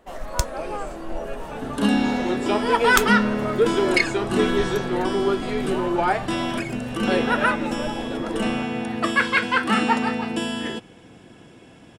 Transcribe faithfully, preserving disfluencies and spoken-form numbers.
When something isn't, listen, when something isn't normal with you, you know why? Hey.